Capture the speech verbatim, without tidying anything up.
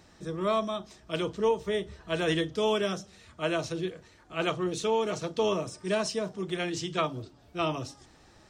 este programa, a los profes, a las directoras, a las, a las profesoras, a todas. Gracias porque la necesitamos. Nada más.